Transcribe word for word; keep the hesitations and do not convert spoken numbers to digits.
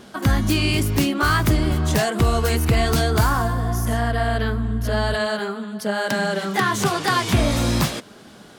Надії спіймати черговий скелелаз. Тарарам, тарарам, тарарам. Та що таке?